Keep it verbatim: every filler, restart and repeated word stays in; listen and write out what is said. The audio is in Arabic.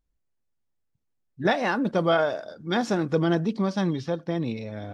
لا يا عم، طب مثلا، طب انا اديك مثلا مثال تاني.